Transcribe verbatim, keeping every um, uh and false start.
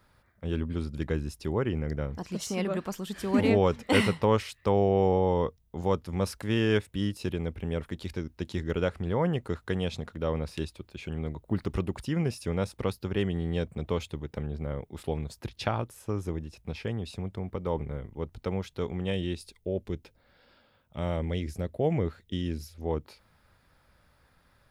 Я люблю задвигать здесь теории иногда. Отлично, Спасибо. Я люблю послушать теории. Вот, это то, что вот в Москве, в Питере, например, в каких-то таких городах-миллионниках, конечно, когда у нас есть вот еще немного культа продуктивности, у нас просто времени нет на то, чтобы там, не знаю, условно встречаться, заводить отношения и всему тому подобное. Вот потому что у меня есть опыт а, моих знакомых из вот